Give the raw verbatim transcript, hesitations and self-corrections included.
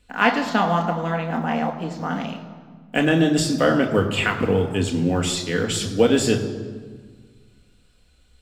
I just don't want them learning on my L P's money. And then in this environment where capital is more scarce, what is it